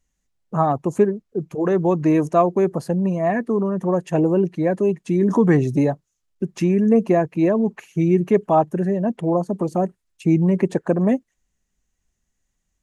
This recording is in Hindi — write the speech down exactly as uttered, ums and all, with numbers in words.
हाँ, तो फिर थोड़े बहुत देवताओं को ये पसंद नहीं आया, तो उन्होंने थोड़ा छलवल किया, तो एक चील को भेज दिया। तो चील ने क्या किया, वो खीर के पात्र से ना थोड़ा सा प्रसाद छीनने के चक्कर में